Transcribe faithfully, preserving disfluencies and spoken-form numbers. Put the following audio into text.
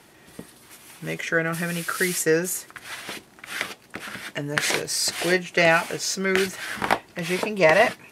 Make sure I don't have any creases. And this is squidged out as smooth as you can get it.